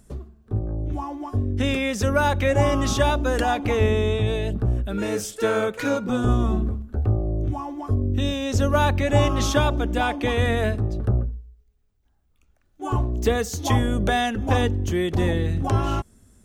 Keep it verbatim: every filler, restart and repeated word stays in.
He's a rocket in the shop at Arcade, Mister Kaboom. He's a rocket in the shop at Arcade. Test tube and Petri dish.